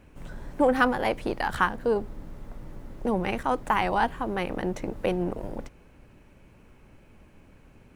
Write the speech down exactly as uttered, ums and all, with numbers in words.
หนูทำอะไรผิดอะคะคือหนูไม่เข้าใจว่าทำไมมันถึงเป็นหนู